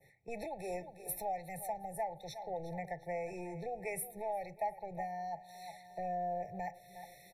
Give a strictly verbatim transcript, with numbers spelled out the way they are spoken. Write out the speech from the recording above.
i druge stvari, ne samo za autoškolu, nekakve i druge stvari, tako da... E, na,